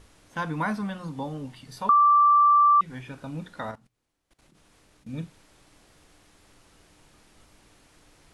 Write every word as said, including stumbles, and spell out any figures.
sabe, mais ou menos bom, que só o já tá muito caro. Muito